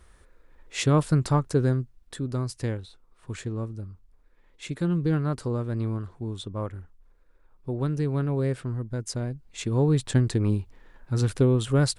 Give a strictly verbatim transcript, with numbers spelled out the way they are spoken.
She often talked to them two downstairs, for she loved them. She couldn't bear not to love anyone who was about her. But when they went away from her bedside, she always turned to me, as if there was rest